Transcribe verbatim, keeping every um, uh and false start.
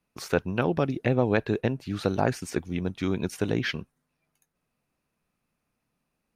that nobody ever read the end-user license agreement during installation.